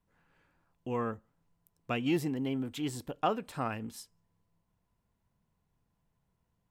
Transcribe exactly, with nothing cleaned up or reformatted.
or by using the name of Jesus, but other times